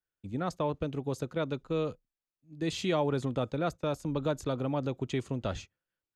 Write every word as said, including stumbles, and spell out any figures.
din asta, pentru că o să creadă că, deși au rezultatele astea, sunt băgați la grămadă cu cei fruntași.